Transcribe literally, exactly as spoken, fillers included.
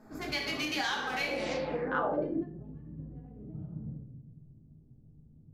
उसे कहते दीदी आप बड़े हैं, आप